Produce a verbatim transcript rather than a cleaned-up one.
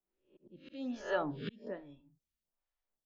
Les paysans ricanaient.